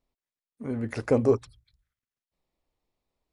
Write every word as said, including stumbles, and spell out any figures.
Mais quelqu'un d'autre.